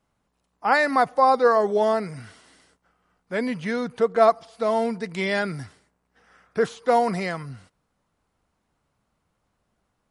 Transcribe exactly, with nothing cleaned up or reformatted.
I and my Father are one. Then the Jew took up stones again to stone him.